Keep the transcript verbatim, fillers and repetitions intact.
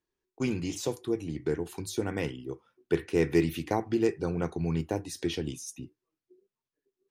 Quindi il software libero funziona meglio perché è verificabile da una comunità di specialisti.